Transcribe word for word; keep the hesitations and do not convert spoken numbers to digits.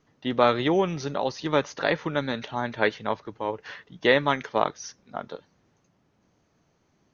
Die Baryonen sind aus jeweils drei fundamentalen Teilchen aufgebaut, die Gell-Mann-Quarks nannte.